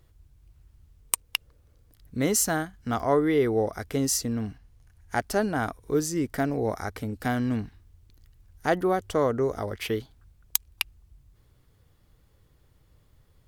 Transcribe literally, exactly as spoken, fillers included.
Mesa na ɔrewee wɔ akansi no mu. Ata na odzi kan wɔ akenkan no mu. Adwowa tɔɔ do awɔtwe.